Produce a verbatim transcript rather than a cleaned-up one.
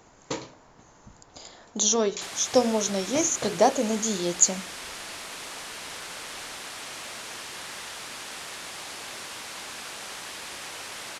джой что можно есть когда ты на диете